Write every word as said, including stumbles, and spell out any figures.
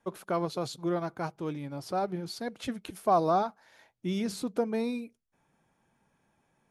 eu que ficava só segurando a cartolina, sabe? Eu sempre tive que falar, e isso também